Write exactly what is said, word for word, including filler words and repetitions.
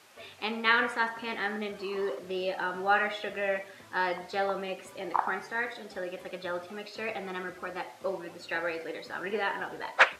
And now in a saucepan, I'm going to do the um, water, sugar, uh, jello mix, and the cornstarch until it gets like a gelatin mixture, and then I'm going to pour that over the strawberries later. So I'm going to do that and I'll be back.